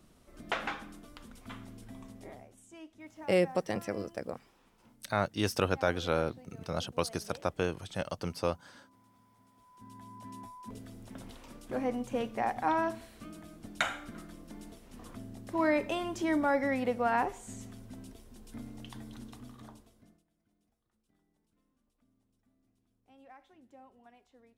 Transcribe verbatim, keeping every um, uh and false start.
potencjał do tego. A jest trochę tak, że te nasze polskie startupy właśnie o tym, co... Go ahead and take that off. Pour it into your margarita glass. And you actually don't want it to reach